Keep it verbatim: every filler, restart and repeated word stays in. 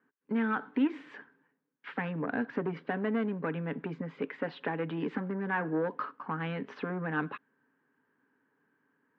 Now, this framework, so this Feminine Embodiment Business Success Strategy, is something that I walk clients through when I'm